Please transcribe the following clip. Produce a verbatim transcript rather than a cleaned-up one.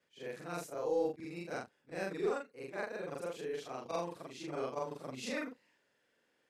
שהכנסת או פינית מאה מיליון, הגעת למצב שיש לך ארבע מאות וחמישים על ארבע מאות וחמישים,